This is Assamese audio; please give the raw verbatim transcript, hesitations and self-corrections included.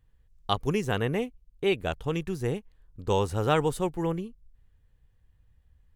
আপুনি জানেনে এই গাঁথনিটো যে দহ হাজাৰ বছৰ পুৰণি?